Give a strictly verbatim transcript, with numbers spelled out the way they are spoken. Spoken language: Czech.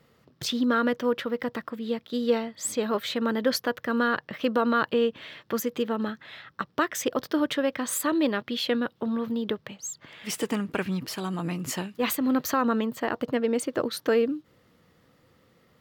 Přijímáme toho člověka takový, jaký je, s jeho všema nedostatkama, chybama i pozitivama. A pak si od toho člověka sami napíšeme omluvný dopis. Vy jste ten první psala mamince? Já jsem ho napsala mamince a teď nevím, jestli to ustojím.